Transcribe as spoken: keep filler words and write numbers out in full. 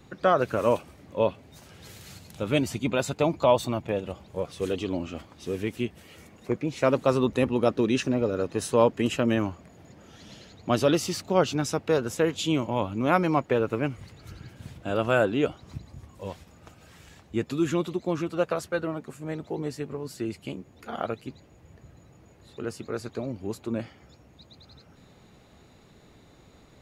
Apertada, cara, ó, ó. Tá vendo? Isso aqui parece até um calço na pedra, ó. Ó, se olhar de longe, ó. Você vai ver que foi pinchada por causa do tempo, lugar turístico, né, galera? O pessoal pincha mesmo. Mas olha esses cortes nessa pedra, certinho, ó. Não é a mesma pedra, tá vendo? Ela vai ali, ó. Ó. E é tudo junto do conjunto daquelas pedronas que eu filmei no começo aí pra vocês. Quem, cara, que... Olha assim, parece até um rosto, né?